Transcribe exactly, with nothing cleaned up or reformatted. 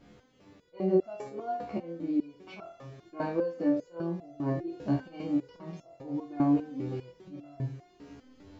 And the customer can be truck drivers themselves who might need a hand in times of overwhelming demand.